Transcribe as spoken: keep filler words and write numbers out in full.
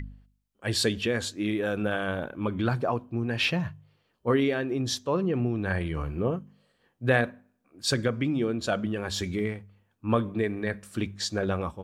I suggest uh, na mag-log out muna siya or i-uninstall niya muna yon, no? That sa gabing yon, sabi niya nga, sige, magne-Netflix na lang ako.